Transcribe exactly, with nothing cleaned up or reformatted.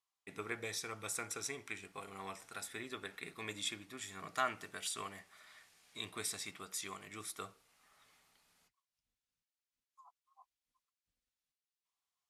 E dovrebbe essere abbastanza semplice poi una volta trasferito, perché come dicevi tu ci sono tante persone in questa situazione, giusto?